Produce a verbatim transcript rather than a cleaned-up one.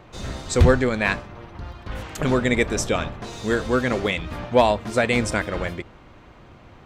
So we're doing that. And we're going to get this done. We're, we're going to win. Well, Zidane's not going to win.